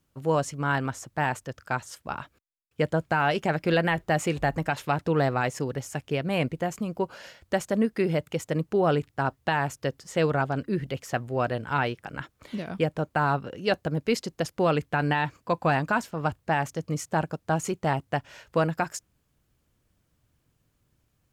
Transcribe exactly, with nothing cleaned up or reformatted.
vuosi maailmassa päästöt kasvaa. Ja tota, ikävä kyllä näyttää siltä, että ne kasvaa tulevaisuudessakin. Ja meidän pitäisi niin kuin tästä nykyhetkestä niin puolittaa päästöt seuraavan yhdeksän vuoden aikana. Joo. Ja tota, jotta me pystyttäisiin puolittamaan nämä koko ajan kasvavat päästöt, niin se tarkoittaa sitä, että vuonna kaksituhatta